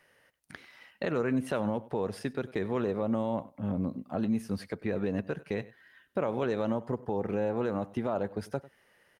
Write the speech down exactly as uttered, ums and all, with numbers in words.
E loro iniziavano a opporsi perché volevano, eh, all'inizio non si capiva bene perché, però volevano proporre, volevano attivare questa,